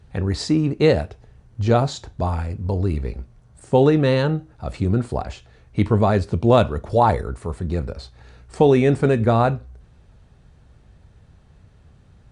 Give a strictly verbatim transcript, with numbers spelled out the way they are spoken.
and receive it just by believing. Fully man of human flesh, he provides the blood required for forgiveness. Fully infinite God,